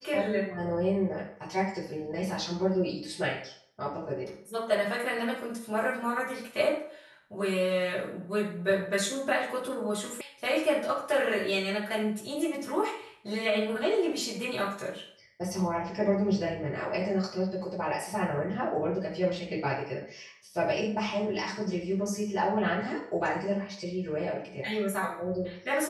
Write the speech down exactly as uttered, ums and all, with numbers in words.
تفتكر خلّى العنوان attractive للناس عشان برضه يدوسوا معاكِ، أعتقد يعني. بالضبط، أنا فاكرة إن أنا كنت في مرّة في معرض الكتاب و وب باشوف بقى الكُتب واشوف فهي كانت أكتر يعني أنا كانت إيدي بتروح للعنوان اللي بيشدّني أكتر. بس هو على فكرة برضه مش دايمًا، أوقات أنا اخترت الكُتب على أساس عناوينها وبرضه كان فيها مشاكل بعد كده، فبقيت باحاول آخُد review بسيط الأول عنها وبعد كده أروح أشتري الرواية أو الكتاب، أيوه صح. فبرضه لأ بس